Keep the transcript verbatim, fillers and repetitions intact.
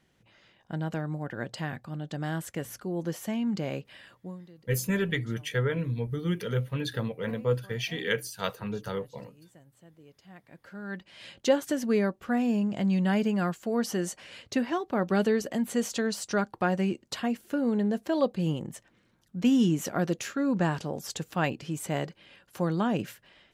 Another mortar attack on a Damascus school the same day wounded. მეცნიერები გვირჩევენ მობილური ტელეფონის გამოყენება დღეში ერთ საათამდე დავიყვანოთ. Said the attack occurred just as we are praying and uniting our forces to help our brothers and sisters struck by the typhoon in the Philippines. These are the true battles to fight, he said, for life.